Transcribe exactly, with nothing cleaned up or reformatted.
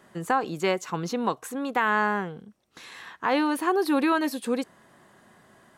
그래서 이제 점심 먹습니다. 아유, 산후조리원에서 조리